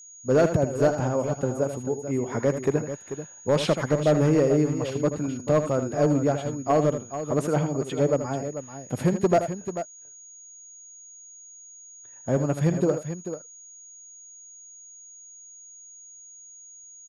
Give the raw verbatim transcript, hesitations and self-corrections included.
بدات الزقها واحط الزق في بقي وحاجات كده، واشرب حاجات بقى اللي هي ايه مشروبات الطاقه القوي دي عشان اقدر خلاص القهوه ما بقتش جايبه معايا. ففهمت بقى. ايوه انا فهمت بقى.